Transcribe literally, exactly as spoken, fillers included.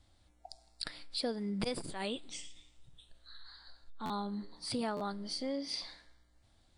show them this site. Um, see how long this is.